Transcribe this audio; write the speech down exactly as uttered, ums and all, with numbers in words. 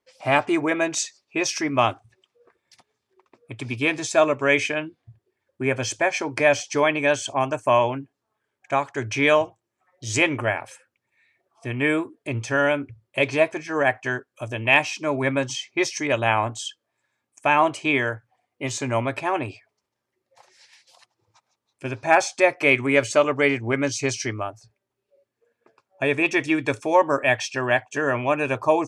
Happy Women's History Month. And to begin the celebration, we have a special guest joining us on the phone, Doctor Jill Zingraf, the new interim executive director of the National Women's History Allowance, found here in Sonoma County. For the past decade, we have celebrated Women's History Month. I have interviewed the former ex-director and one of the co